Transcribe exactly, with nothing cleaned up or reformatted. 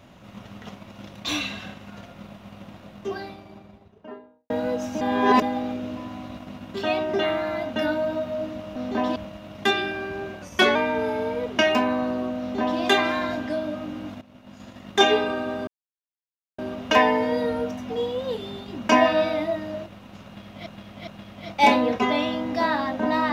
And you